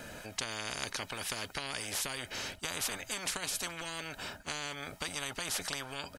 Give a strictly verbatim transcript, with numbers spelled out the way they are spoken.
and uh, a couple of third parties. So yeah, it's an interesting one, um, but you know, basically what